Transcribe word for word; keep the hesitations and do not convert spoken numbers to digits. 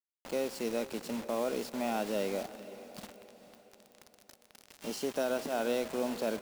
के सीधा kitchen power इसमें आ जाएगा। इसी तरह से हर एक रूम सर्किट